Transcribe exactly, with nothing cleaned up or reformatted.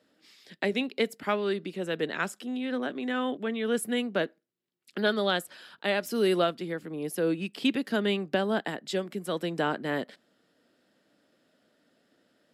I think it's probably because I've been asking you to let me know when you're listening, but nonetheless, I absolutely love to hear from you. So you keep it coming, Bella at jump consulting dot net.